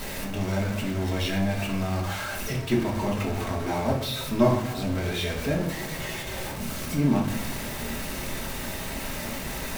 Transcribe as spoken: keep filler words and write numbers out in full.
доверието и уважението на екипа, който управляват, но, забележете, има